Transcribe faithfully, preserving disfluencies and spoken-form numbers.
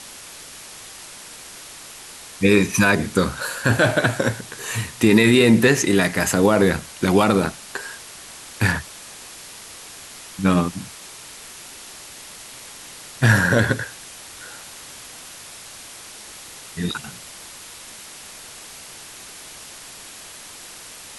Exacto. Tiene dientes y la casa guardia, la guarda. No.